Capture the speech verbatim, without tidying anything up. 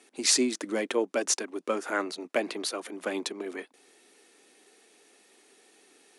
He seized the great old bedstead with both hands and bent himself in vain to move it.